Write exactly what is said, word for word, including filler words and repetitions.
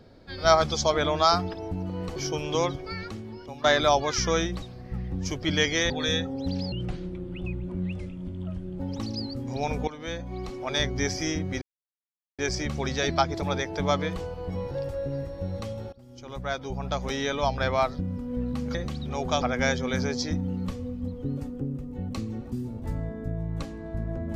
আমরা হয়তো সব এলো না, সুন্দর, তোমরা এলে অবশ্যই চুপি লেগে করে ভ্রমণ করবে। অনেক দেশি বিদেশি পরিযায়ী পাখি তোমরা দেখতে পাবে। চলো, প্রায় দু ঘন্টা হয়ে এলো, আমরা এবার নৌকা ঘাটে চলে এসেছি।